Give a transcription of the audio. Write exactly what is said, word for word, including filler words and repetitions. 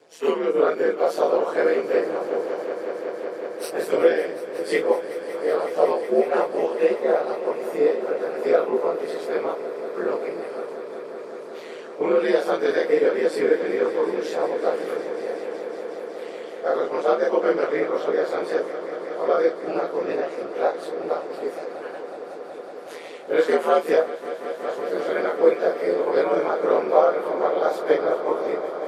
Estuve durante el pasado G veinte. Estuve el chico que había lanzado una botella a la policía y pertenecía al grupo antisistema Bloque Negro. Unos días antes de aquello había sido detenido por un sabotaje ferroviario. La responsable de Copa en Berlín, Rosalía Sánchez, habla de una condena ejemplar según la justicia alemana. Pero es que en Francia, la Asociación Serena cuenta que el gobierno de Macron va a reformar las penas por delito.